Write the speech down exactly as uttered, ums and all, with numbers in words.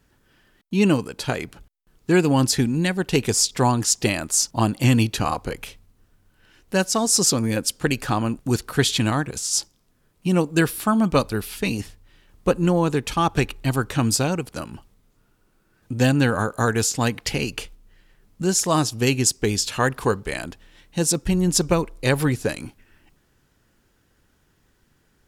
You know the type. They're the ones who never take a strong stance on any topic. That's also something that's pretty common with Christian artists. You know, they're firm about their faith, but no other topic ever comes out of them. Then there are artists like Take. This Las Vegas-based hardcore band has opinions about everything.